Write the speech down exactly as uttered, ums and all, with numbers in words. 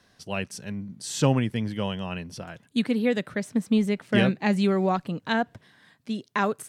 lights and so many things going on inside. You could hear the Christmas music from yep. as you were walking up. The outs